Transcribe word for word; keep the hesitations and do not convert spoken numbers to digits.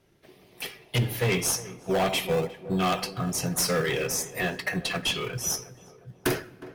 In face, watchful, not uncensorious and contemptuous.